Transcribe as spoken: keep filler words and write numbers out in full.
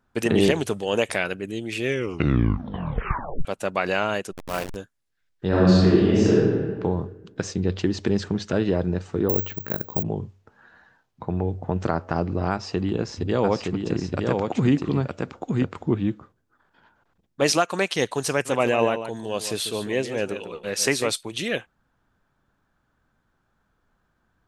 B D M G é E, muito bom, né, cara? B D M G eu- pra trabalhar e tudo mais, né? e é uma experiência, pô, assim, já tive experiência como estagiário, né? Foi ótimo, cara. Como, como contratado lá, seria, seria Ah, ótimo seria, ter, seria até pro ótimo currículo, ter, né? até pro Até currículo. pro currículo. Mas lá como é que é? Quando você vai Vai trabalhar trabalhar lá lá como como assessor assessor mesmo, é, mesmo, é, do- do- é é seis seis. horas por dia?